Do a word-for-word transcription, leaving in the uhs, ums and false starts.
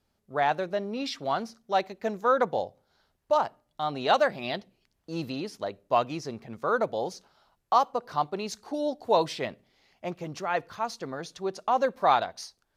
rather than niche ones like a convertible. But on the other hand, E Vs like buggies and convertibles up a company's cool quotient and can drive customers to its other products.